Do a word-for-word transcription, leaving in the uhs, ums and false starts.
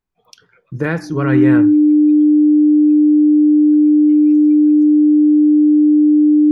That's what I am.